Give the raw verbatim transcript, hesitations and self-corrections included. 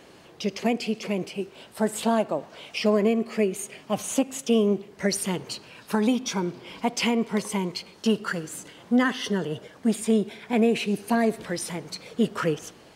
to twenty twenty for Sligo show an increase of sixteen percent. For Leitrim, a ten percent decrease. Nationally, we see an eighty-five percent increase.